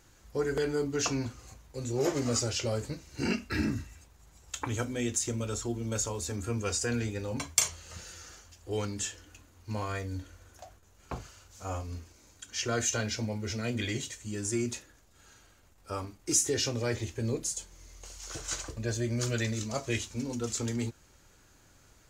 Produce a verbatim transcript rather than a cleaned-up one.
Heute werden wir ein bisschen unsere Hobelmesser schleifen. Ich habe mir jetzt hier mal das Hobelmesser aus dem Fünfer Stanley genommen und mein ähm, Schleifstein schon mal ein bisschen eingelegt. Wie ihr seht, ähm, ist der schon reichlich benutzt und deswegen müssen wir den eben abrichten. Und dazu nehme ich